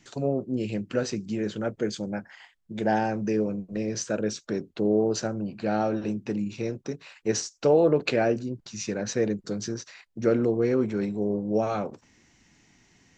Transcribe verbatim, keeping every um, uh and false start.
como mi ejemplo a seguir. Es una persona grande, honesta, respetuosa, amigable, inteligente. Es todo lo que alguien quisiera ser. Entonces yo lo veo y yo digo, wow.